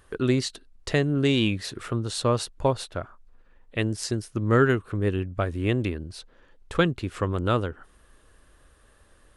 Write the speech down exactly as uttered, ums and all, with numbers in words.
at least ten leagues from the Sauce Posta, and since the murder committed by the Indians, twenty from another.